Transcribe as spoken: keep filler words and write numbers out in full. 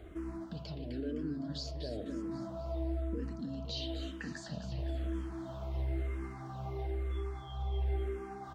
becoming a little more still with each exhale.